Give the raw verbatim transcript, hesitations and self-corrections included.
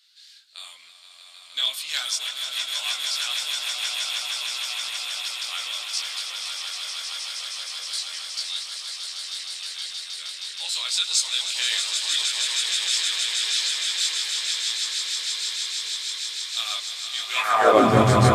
Um, now, if he has, like, you know, obviously, I don't say that. Also, I said this on M K, and I was really um, you